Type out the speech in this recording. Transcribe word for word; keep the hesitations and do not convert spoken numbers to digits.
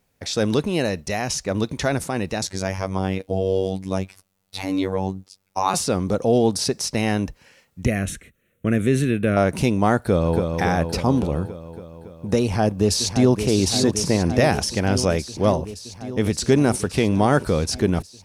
Actually, I'm looking at a desk. I'm looking, trying to find a desk because I have my old, like, ten-year-old, awesome, but old sit-stand desk. When I visited uh, King Marco go, at go, Tumblr, go, go, go, go. they had this steel case sit-stand desk, and I was like, well, if it's good enough for King Marco, it's good enough